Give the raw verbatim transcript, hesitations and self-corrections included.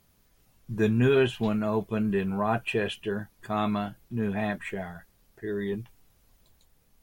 The newest one opened in Rochester, New Hampshire.